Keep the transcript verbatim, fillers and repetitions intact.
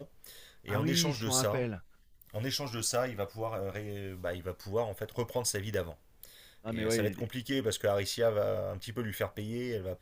Et ah en oui, échange de ça, rappelle. en échange de ça, il va pouvoir, euh, ré... bah, il va pouvoir en fait reprendre sa vie d'avant. Ah, mais et ouais, ça va être compliqué parce que Aricia va un petit peu lui faire payer. Elle va